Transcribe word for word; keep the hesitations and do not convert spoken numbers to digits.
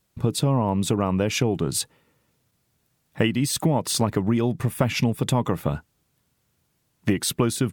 puts her arms around their shoulders. Heidi squats like a real professional photographer. The explosive